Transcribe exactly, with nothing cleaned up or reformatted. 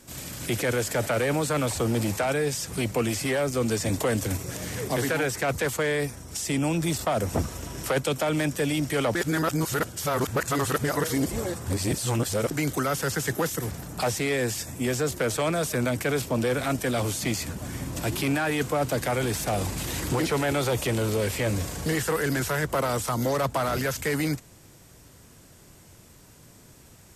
Y que rescataremos a nuestros militares y policías donde se encuentren. Este rescate fue sin un disparo. Fue totalmente limpio. La... Vinculadas a ese secuestro. Así es, y esas personas tendrán que responder ante la justicia. Aquí nadie puede atacar al Estado, mucho menos a quienes lo defienden. Ministro, el mensaje para Zamora, para alias Kevin.